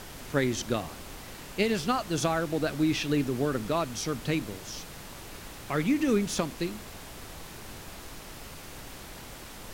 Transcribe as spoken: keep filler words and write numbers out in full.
Praise God. It is not desirable that we should leave the Word of God and serve tables. Are you doing something